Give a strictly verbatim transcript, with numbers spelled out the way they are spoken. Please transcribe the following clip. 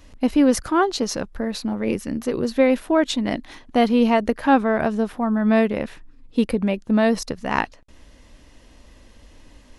If he was conscious of personal reasons, it was very fortunate that he had the cover of the former motive. He could make the most of that.